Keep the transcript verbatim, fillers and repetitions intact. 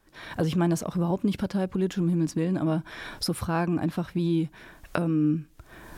Also ich meine das auch überhaupt nicht parteipolitisch, um Himmels Willen, aber so Fragen einfach wie, ähm,